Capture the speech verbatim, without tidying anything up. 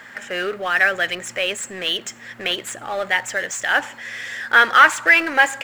food, water, living space, mate, mates, all of that sort of stuff. Um, offspring must